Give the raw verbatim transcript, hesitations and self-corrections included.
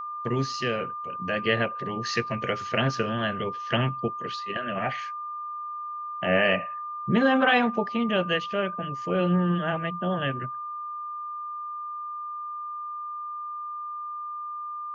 Prússia, da Guerra Prússia contra a França, eu não lembro, franco-prussiano, eu acho. É, me lembra aí um pouquinho da, da história, como foi, eu não, realmente não lembro.